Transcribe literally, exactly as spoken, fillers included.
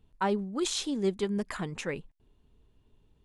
I wish he lived in the country.